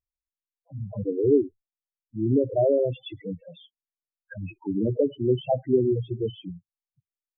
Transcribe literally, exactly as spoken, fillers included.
Comparadoras, i una prova a les xiquetes, que ens podria qualsevol sàpiga de la situació.